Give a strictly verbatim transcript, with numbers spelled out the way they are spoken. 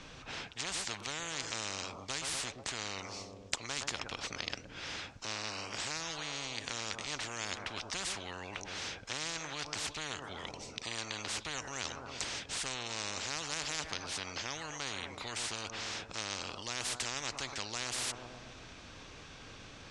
just a very uh, basic uh, makeup of man. Uh, how we uh, interact with this world and with the spirit world and in the spirit realm. So uh, how that happens and how we're made. Of course, uh, uh, last time, I think the last